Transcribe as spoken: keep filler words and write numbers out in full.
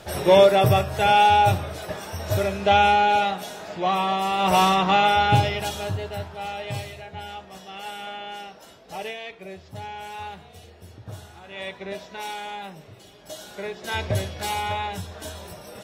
गौरभक्ता वृंदा स्वाहा हरे कृष्णा हरे कृष्णा कृष्णा कृष्णा